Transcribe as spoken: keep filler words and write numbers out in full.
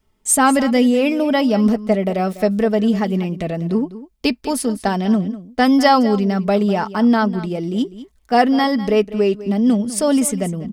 ಸಾವಿರದ ಏಳುನೂರ ಎಂಬತ್ತೆರಡರ ಫೆಬ್ರವರಿ ಹದಿನೆಂಟರಂದು ಟಿಪ್ಪು ಸುಲ್ತಾನನು ತಂಜಾವೂರಿನ ಬಳಿಯ ಅನ್ನಾಗುಡಿಯಲ್ಲಿ ಕರ್ನಲ್ ಬ್ರೇತ್‌ವೇಯ್ಟ್‌ನನ್ನು ಸೋಲಿಸಿದನು.